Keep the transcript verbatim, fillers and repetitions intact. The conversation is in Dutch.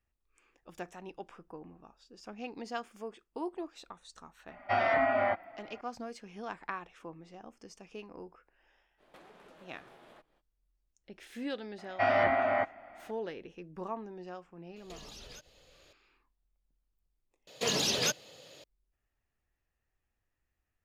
Of dat ik daar niet opgekomen was. Dus dan ging ik mezelf vervolgens ook nog eens afstraffen. En ik was nooit zo heel erg aardig voor mezelf. Dus dat ging ook... Ja. Ik vuurde mezelf volledig. Ik brandde mezelf gewoon helemaal af.